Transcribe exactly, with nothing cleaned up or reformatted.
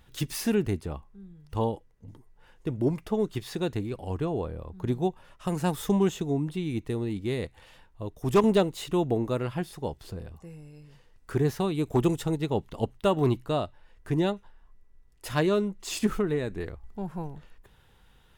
깁스를 대죠. 음. 더 근데 몸통은 깁스가 되기 어려워요. 음. 그리고 항상 숨을 쉬고 움직이기 때문에 이게 어, 고정장치로 뭔가를 할 수가 없어요. 네. 그래서 이게 고정장치가 없, 없다 보니까 그냥 자연 치료를 해야 돼요. 어허.